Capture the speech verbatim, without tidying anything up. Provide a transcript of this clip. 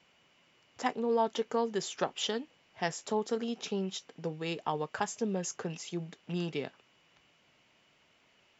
Technological disruption has totally changed the way our customers consume media.